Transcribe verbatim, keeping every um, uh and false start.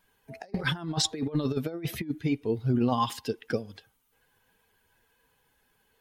Abraham must be one of the very few people who laughed at God.